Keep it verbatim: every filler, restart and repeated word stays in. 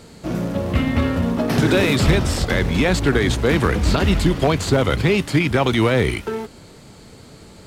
Today's hits and yesterday's favorites. ninety-two point seven K T W A.